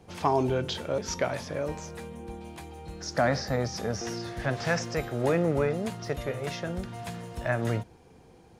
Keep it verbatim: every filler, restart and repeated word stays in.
founded uh, SkySales. SkySales is a fantastic win-win situation. Um,